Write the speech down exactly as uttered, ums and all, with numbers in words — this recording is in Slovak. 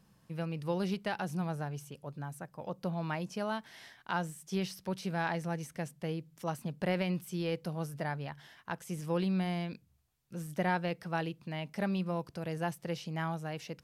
veľmi dôležitá a znova závisí od nás, ako od toho majiteľa a tiež spočíva aj z hľadiska z tej vlastne prevencie toho zdravia. Ak si zvolíme zdravé, kvalitné krmivo, ktoré zastreší naozaj všetko